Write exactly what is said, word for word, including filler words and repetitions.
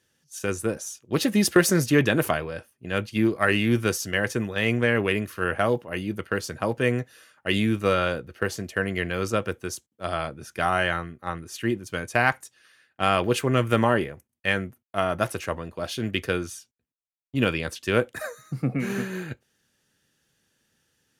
says this: which of these persons do you identify with? You know, do you are you the Samaritan laying there waiting for help? Are you the person helping? Are you the the person turning your nose up at this uh this guy on on the street that's been attacked? Uh which one of them are you? And uh that's a troubling question because you know the answer to it.